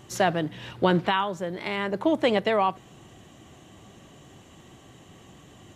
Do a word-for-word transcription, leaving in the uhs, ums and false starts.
seven one thousand. And the cool thing at their office